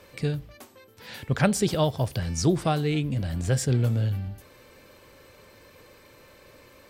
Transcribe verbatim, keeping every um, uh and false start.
Du kannst dich auch auf dein Sofa legen, in einen Sessel lümmeln.